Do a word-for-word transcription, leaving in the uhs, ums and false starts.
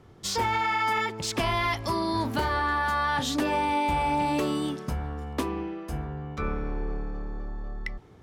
Troszeczkę uważniej.